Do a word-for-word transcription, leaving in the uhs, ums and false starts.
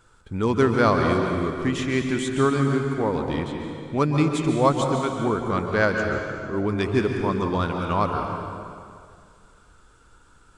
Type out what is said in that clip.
To know their value and to appreciate their sterling good qualities, one needs to watch them at work on badger or when they hit upon the line of an otter.